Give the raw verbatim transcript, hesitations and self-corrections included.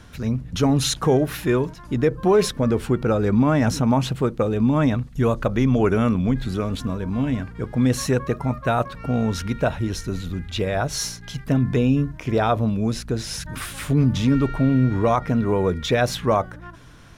John Schofield. E depois, quando eu fui para a Alemanha, essa mostra foi para a Alemanha, e eu acabei morando muitos anos na Alemanha, eu comecei a ter contato com os guitarristas do jazz, que também criavam músicas fundindo com rock and roll, jazz rock.